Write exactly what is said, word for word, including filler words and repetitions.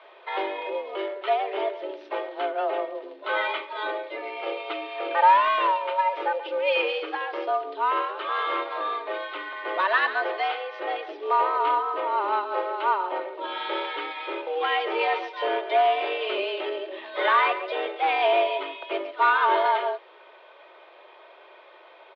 There is sorrow. Why some trees? Oh, why some trees are so tall, while others they stay small. Why yesterday, like today, it follows.